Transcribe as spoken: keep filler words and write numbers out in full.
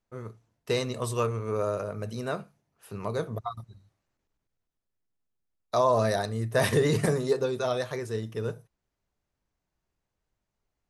تاني أصغر آه، مدينة في المجر بعد. اه يعني تقريبا يقدر يتقال عليه حاجة زي كده.